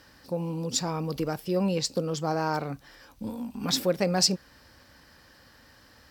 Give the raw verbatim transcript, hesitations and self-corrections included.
con mucha motivación y esto nos va a dar más fuerza y más